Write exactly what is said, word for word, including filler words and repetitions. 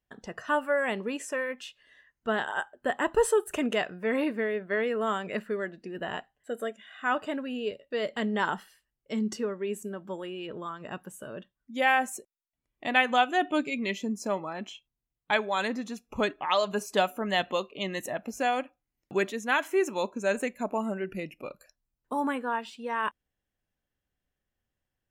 to cover and research, but uh, the episodes can get very, very, very long if we were to do that. So it's like, how can we fit enough into a reasonably long episode? Yes. And I love that book Ignition so much. I wanted to just put all of the stuff from that book in this episode, which is not feasible because that is a couple hundred page book. Oh my gosh, yeah.